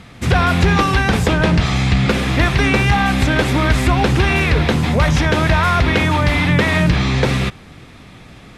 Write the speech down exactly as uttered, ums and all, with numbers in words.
Stop to listen. If the answers were so clear, why should I be waiting?